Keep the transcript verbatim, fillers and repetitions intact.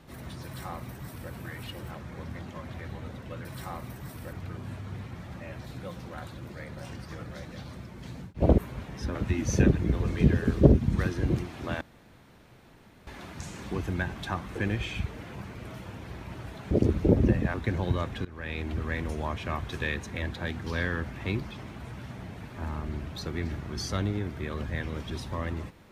which is a top recreational outdoor ping pong table that's weather top, weatherproof, and built to last in the rain like it's doing right now. So these seven millimeter resin lamp with a matte top finish. They have, can hold up to the rain. The rain will wash off today. It's anti-glare paint. Um, so even if it was sunny, it would be able to handle it just fine.